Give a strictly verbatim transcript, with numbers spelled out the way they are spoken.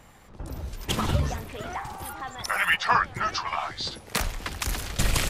Enemy turret neutralized.